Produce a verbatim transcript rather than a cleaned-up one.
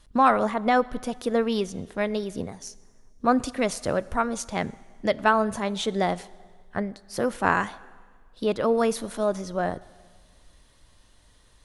Morrel had no particular reason for uneasiness. Monte Cristo had promised him that Valentine should live, and so far he had always fulfilled his word.